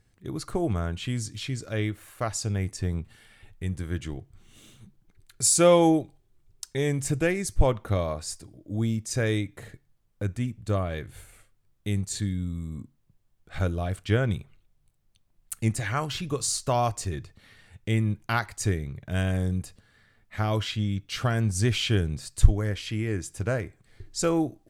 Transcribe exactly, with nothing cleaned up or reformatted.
it was cool, man. She's she's a fascinating individual. So in today's podcast, we take a deep dive into her life journey, into how she got started in acting and how she transitioned to where she is today. So